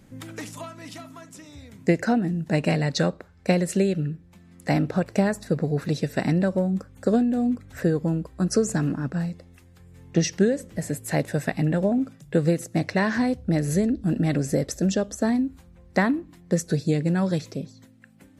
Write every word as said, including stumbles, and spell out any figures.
Ich freue mich auf mein Team. Willkommen bei Geiler Job, geiles Leben, dein Podcast für berufliche Veränderung, Gründung, Führung und Zusammenarbeit. Du spürst, es ist Zeit für Veränderung, du willst mehr Klarheit, mehr Sinn und mehr du selbst im Job sein? Dann bist du hier genau richtig.